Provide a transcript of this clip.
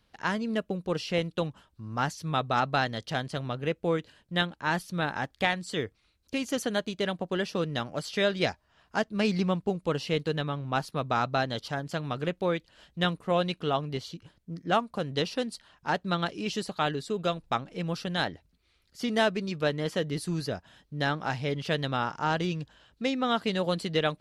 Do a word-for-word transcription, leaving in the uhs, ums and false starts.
anim na porsyentong mas mababa na tsansang mag-report ng asthma at cancer kaysa sa natitirang populasyon ng Australia. At may limampu porsyento namang mas mababa na tsansang mag-report ng chronic lung, dis- lung conditions at mga isyu sa kalusugang pang-emosyonal. Sinabi ni Vanessa De Souza ng ahensya na maaaring may mga kinukonsiderang